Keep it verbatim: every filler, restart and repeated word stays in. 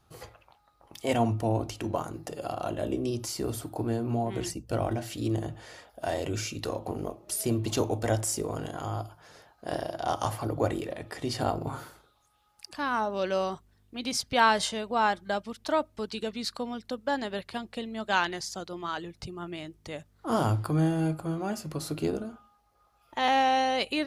era un po' titubante all- all'inizio su come Mm. muoversi, però alla fine eh, è riuscito con una semplice operazione a, eh, a- a farlo guarire, ecco, diciamo. Cavolo, mi dispiace, guarda, purtroppo ti capisco molto bene perché anche il mio cane è stato male ultimamente. Ah, come, come mai, se posso chiedere? Eh, in